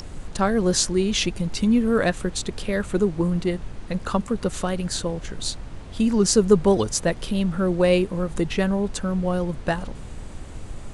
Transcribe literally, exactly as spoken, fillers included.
Tirelessly, she continued her efforts to care for the wounded and comfort the fighting soldiers, heedless of the bullets that came her way or of the general turmoil of battle.